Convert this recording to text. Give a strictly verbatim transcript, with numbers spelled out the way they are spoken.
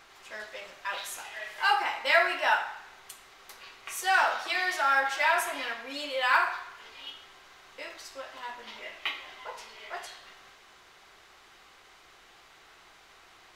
chirping outside. Okay, there we go. So, here's our chouse. I'm going to read it out. Oops, what happened here? What? What?